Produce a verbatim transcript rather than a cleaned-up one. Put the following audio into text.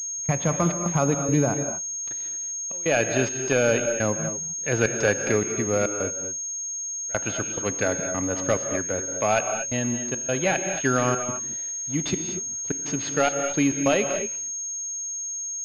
catch up on stuff? How they can do that? Oh yeah, just uh, you know, as I said, go to uh, Raptors Republic dot com. That's probably your best spot. And uh, yeah, if you're on YouTube, please subscribe, please like.